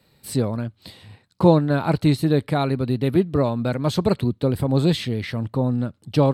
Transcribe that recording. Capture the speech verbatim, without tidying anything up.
con artisti del calibro di David Bromberg, ma soprattutto le famose session con George